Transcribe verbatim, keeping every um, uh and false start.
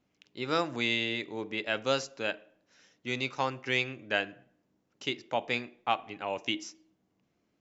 even we would be averse to that unicorn drink that keeps popping up in our feeds